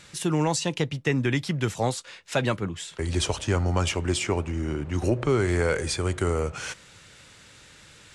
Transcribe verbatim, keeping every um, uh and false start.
Selon l'ancien capitaine de l'équipe de France, Fabien Pelous. Il est sorti un moment sur blessure du, du groupe et, et c'est vrai que